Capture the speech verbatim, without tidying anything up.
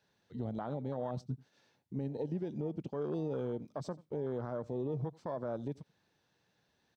Johan Lange var mere overraskende. Men alligevel noget bedrøvet. Øh, og så øh, har jeg jo fået noget hug for at være lidt